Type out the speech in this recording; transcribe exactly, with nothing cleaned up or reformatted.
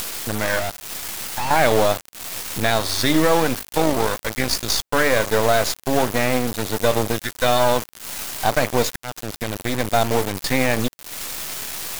McNamara. Iowa now zero and four against the spread their last four games as a double-digit dog. I think Wisconsin's going to beat them by more than ten.